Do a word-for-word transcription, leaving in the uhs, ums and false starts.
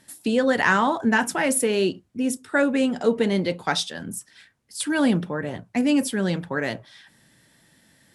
feel it out. And that's why I say these probing, open-ended questions. It's really important. I think it's really important.